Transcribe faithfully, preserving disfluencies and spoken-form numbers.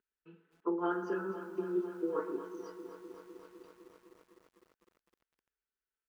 Alonzo B. Voorhees.